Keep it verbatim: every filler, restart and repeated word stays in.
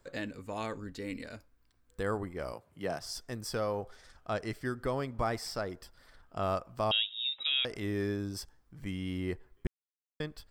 and Vah Rudania. There we go. Yes. And so uh, if you're going by sight, uh, Vah is the